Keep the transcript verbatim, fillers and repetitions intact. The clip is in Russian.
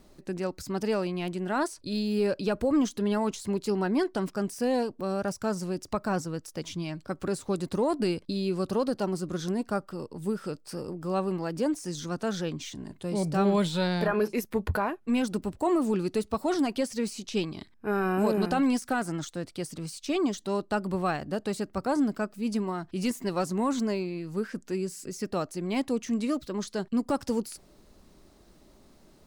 Это дело посмотрела я не один раз, и я помню, что меня очень смутил момент, там в конце рассказывается, показывается точнее, как происходят роды, и вот роды там изображены как выход головы младенца из живота женщины. То есть О, там боже! Прямо из, из пупка? Между пупком и вульвой, то есть похоже на кесарево сечение. А-а-а. Вот, но там не сказано, что это кесарево сечение, что так бывает, да, то есть это показано как, видимо, единственный возможный выход из ситуации. Меня это очень удивило, потому что, ну, как-то вот